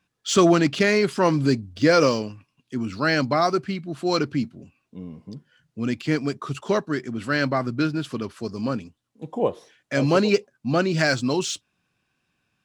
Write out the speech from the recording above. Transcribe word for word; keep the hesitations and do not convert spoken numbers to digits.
So when it came from the ghetto, it was ran by the people for the people. Mm-hmm. When it came with corporate, it was ran by the business for the for the money. Of course. And Of money course. money has no